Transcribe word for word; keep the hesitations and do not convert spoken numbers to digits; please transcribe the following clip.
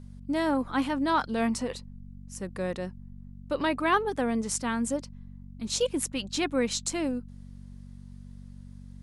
"No, I have not learnt it," said Gerda. "But my grandmother understands it, and she can speak gibberish too."